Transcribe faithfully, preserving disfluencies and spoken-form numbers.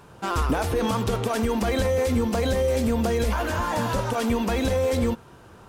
Nasema mtoto wa nyumba ile, nyumba ile, nyumba ile. Mtoto wa nyumba ile, nyumba